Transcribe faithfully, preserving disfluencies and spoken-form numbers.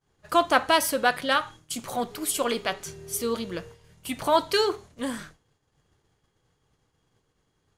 Quand t'as pas ce bac-là, tu prends tout sur les pattes. C'est horrible. Tu prends tout.